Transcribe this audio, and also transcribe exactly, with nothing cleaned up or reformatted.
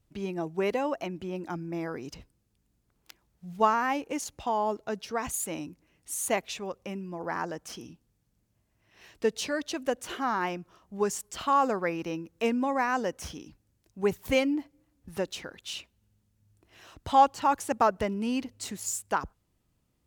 being a widow and being unmarried. Why is Paul addressing sexual immorality? The church of the time was tolerating immorality within the church. Paul talks about the need to stop.